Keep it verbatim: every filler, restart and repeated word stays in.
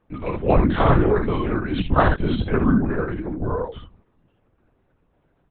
of one kind or another is practiced everywhere in the world.